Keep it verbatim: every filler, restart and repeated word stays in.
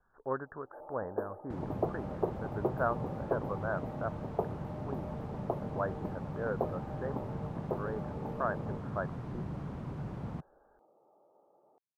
ordered to explain how he, the priest, had been found at the head of a mass after the Queen, and why he had dared thus shamelessly parade his crime against Christ's people.